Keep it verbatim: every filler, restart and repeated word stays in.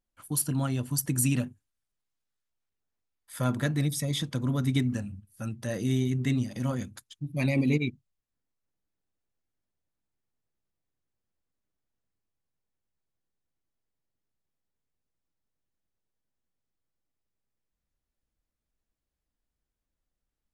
في وسط الميه، في وسط جزيره. فبجد نفسي اعيش التجربه دي جدا. فانت ايه إيه الدنيا، ايه رايك؟ شوف هنعمل ايه.